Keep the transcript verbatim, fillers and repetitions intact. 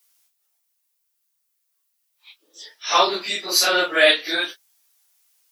How do people celebrate good?